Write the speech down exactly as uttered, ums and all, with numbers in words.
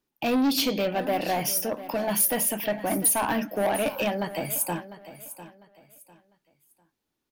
Egli cedeva del resto con la stessa frequenza al cuore e alla testa.